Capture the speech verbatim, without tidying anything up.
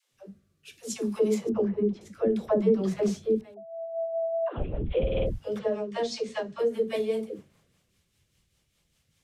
Je ne sais pas si vous connaissez, donc c'est des petites colles trois D, donc celle-ci est paillettes. Donc l'avantage, c'est que ça pose des paillettes.